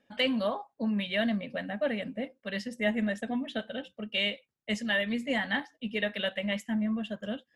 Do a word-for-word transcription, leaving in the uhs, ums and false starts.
tengo un millón en mi cuenta corriente, por eso estoy haciendo esto con vosotros, porque es una de mis dianas y quiero que lo tengáis también vosotros,